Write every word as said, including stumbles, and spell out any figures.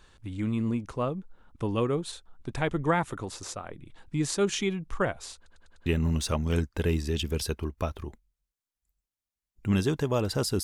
the Union League Club, the Lotos, the Typographical Society, the Associated Press. În unu Samuel treizeci, versetul patru. Dumnezeu te va lăsa să